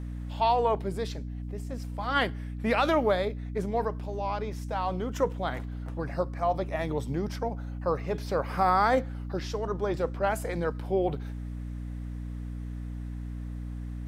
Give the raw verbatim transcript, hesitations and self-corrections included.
hollow position. This is fine. The other way is more of a Pilates style neutral plank, where her pelvic angle is neutral, her hips are high, her shoulder blades are pressed, and they're pulled